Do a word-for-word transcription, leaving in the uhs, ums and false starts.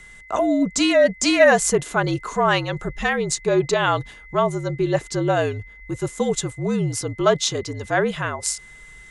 "Oh, dear, dear," said Fanny, crying and preparing to go down rather than be left alone with the thought of wounds and bloodshed in the very house.